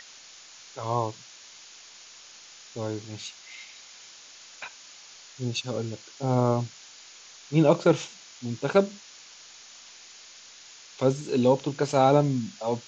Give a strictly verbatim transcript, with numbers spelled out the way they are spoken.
اه طيب ماشي. مش هقول لك آه مين اكتر ف- منتخب فاز اللي هو بطولة كأس العالم او